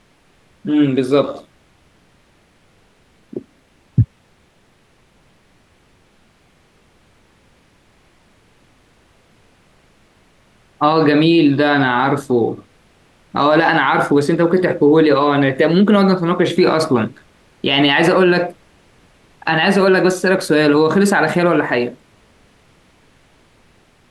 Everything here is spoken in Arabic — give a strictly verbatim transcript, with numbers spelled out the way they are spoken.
امم بالظبط. اه جميل، ده انا عارفه. اه لا انا عارفه، بس انت ممكن تحكيه لي. اه انا ممكن نقعد نتناقش فيه اصلا. يعني عايز اقول لك، انا عايز اقول لك بس اسالك سؤال، هو خلص على خير ولا حقيقة؟